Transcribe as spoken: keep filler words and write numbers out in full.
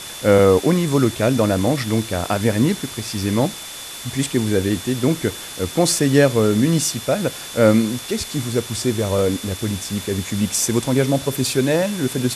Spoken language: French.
euh, au niveau local dans la Manche, donc à, à Vernier plus précisément, puisque vous avez été donc euh, conseillère euh, municipale. Euh, qu'est-ce qui vous a poussé vers euh, la politique, la vie publique? C'est votre engagement professionnel, le fait de